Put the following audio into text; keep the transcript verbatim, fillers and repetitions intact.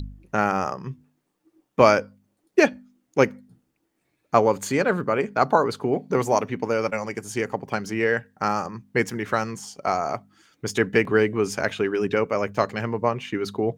Um, but yeah, like I loved seeing everybody. That part was cool. There was a lot of people there that I only get to see a couple times a year. Um, made some new friends. Uh, Mister Big Rig was actually really dope. I like talking to him a bunch. He was cool.